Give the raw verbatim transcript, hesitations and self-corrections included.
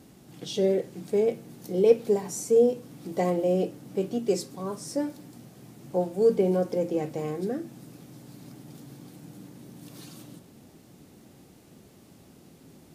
je vais les placer dans les petits espaces au bout de notre diadème.